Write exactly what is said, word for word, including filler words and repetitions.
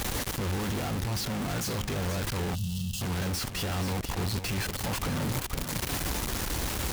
sowohl die Anpassung als auch die Erweiterung von Renzo Piano positiv aufgenommen.